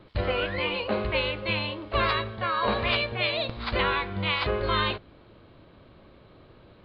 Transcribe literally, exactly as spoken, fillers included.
Saving, saving, that's all they think. Darkness, light.